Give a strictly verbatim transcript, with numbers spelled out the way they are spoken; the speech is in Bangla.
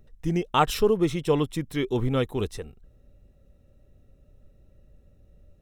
তিনি আটশোরও বেশি চলচ্চিত্রে অভিনয় করেছেন।